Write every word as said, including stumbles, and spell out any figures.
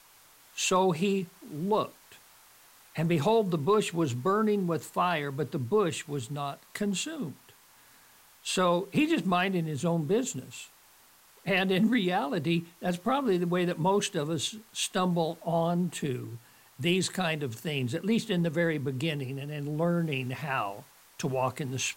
So he looked, and behold, the bush was burning with fire, but the bush was not consumed. So he just minding his own business. And in reality, that's probably the way that most of us stumble onto these kind of things, at least in the very beginning and in learning how to walk in the Spirit.